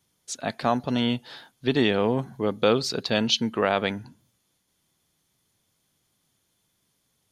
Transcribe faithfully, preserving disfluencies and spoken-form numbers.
accompany video were both attention-grabbing.